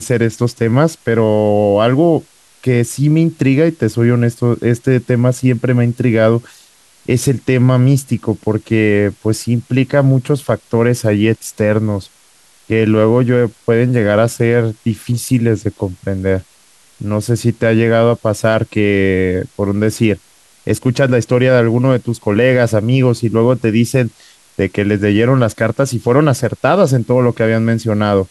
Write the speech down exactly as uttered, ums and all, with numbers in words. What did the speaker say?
ser estos temas, pero algo que sí me intriga, y te soy honesto, este tema siempre me ha intrigado, es el tema místico, porque pues sí implica muchos factores ahí externos que luego yo, pueden llegar a ser difíciles de comprender. No sé si te ha llegado a pasar que, por un decir, escuchas la historia de alguno de tus colegas, amigos, y luego te dicen de que les leyeron las cartas y fueron acertadas en todo lo que habían mencionado.